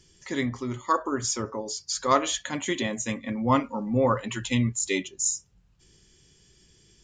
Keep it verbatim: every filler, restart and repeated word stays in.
This could include harpers' circles, Scottish country dancing and one or more entertainment stages.